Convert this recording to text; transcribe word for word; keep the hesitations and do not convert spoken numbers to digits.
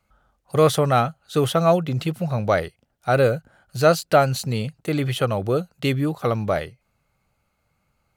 रोशनआ जौसाङाव दिन्थिफुंखांबाय आरो just डांसनि टेलीभिजनआवबो debut खालामबाय।